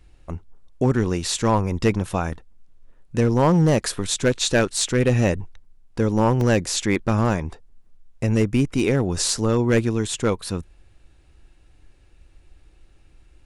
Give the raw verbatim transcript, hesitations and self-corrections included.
orderly, strong, and dignified. Their long necks were stretched out straight ahead, their long legs straight behind, and they beat the air with slow, regular strokes of